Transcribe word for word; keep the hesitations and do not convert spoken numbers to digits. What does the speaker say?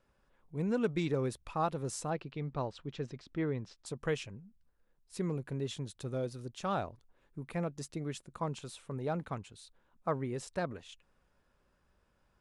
When the libido is part of a psychic impulse which has experienced suppression, similar conditions to those of the child, who cannot distinguish the conscious from the unconscious, are re-established.